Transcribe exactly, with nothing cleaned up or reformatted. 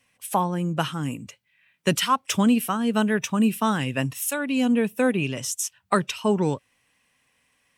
falling behind. The top twenty-five under twenty-five and thirty under thirty lists are total